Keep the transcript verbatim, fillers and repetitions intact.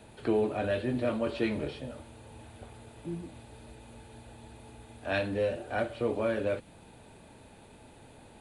school, and I didn't have much English, you know. Mm-hmm. And uh, after a while,